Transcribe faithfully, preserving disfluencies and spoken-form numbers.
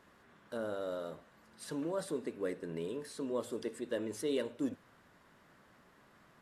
uh, semua suntik whitening, semua suntik vitamin C yang tujuh